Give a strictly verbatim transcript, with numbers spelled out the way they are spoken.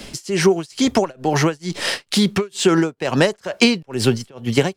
séjour au ski pour la bourgeoisie qui peut se le permettre et pour les auditeurs du direct,